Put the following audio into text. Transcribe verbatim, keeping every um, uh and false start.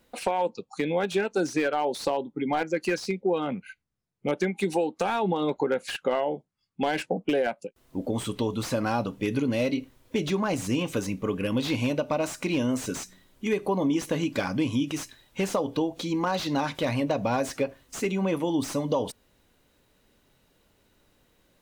falta, porque não adianta zerar o saldo primário daqui a cinco anos. Nós temos que voltar a uma âncora fiscal mais completa. O consultor do Senado, Pedro Neri, pediu mais ênfase em programas de renda para as crianças, e o economista Ricardo Henriques ressaltou que imaginar que a renda básica seria uma evolução do auxílio